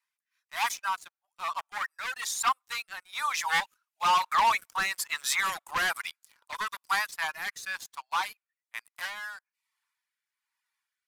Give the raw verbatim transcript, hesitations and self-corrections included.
The astronauts aboard noticed something unusual while growing plants in zero gravity. Although the plants had access to light and air,